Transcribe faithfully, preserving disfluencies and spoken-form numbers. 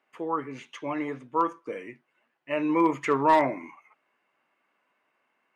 for his twentieth birthday and moved to Rome.